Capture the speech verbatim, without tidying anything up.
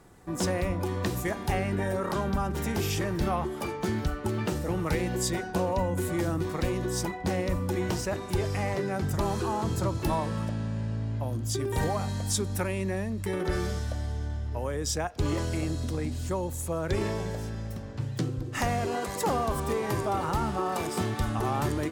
Für eine romantische Nacht. Drum redet sie auf für einen Prinzen ein, bis er ihr einen Thronantrag macht. Und sie war zu Tränen gerührt, als er ihr endlich offeriert. Heirat auf die Bahamas,